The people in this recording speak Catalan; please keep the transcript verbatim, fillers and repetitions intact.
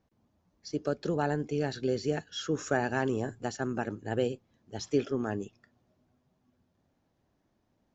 S'hi pot trobar l'antiga església sufragània de Sant Bernabé, d'estil romànic.